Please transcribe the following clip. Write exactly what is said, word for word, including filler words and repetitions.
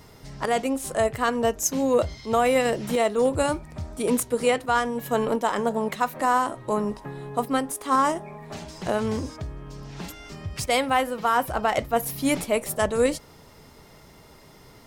Allerdings äh, kamen dazu neue Dialoge, die inspiriert waren von unter anderem Kafka und Hofmannsthal. Ähm, stellenweise war es aber etwas viel Text dadurch.